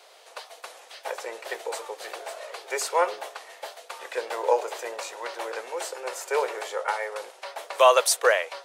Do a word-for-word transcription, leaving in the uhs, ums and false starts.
I think, impossible to use. This one, you can do all the things you would do with a mousse and then still use your iron. Volop spray.